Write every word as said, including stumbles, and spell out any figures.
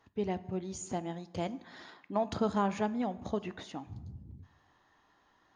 Mais la police américaine n'entrera jamais en production.